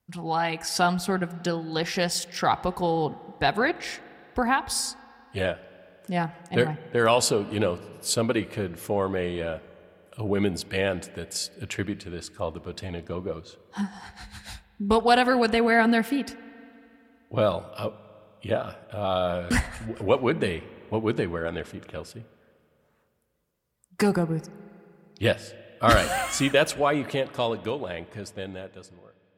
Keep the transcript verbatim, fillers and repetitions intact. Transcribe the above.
like some sort of delicious tropical beverage, perhaps. Yeah. Yeah. Anyway. There, there also, you know, somebody could form a uh, a women's band that's a tribute to this called the Botana Go-Go's. But whatever would they wear on their feet? Well, uh, yeah. Uh, what would they? What would they wear on their feet, Kelsey? Go-go boots. Yes. All right. See, that's why you can't call it Golang, because then that doesn't work.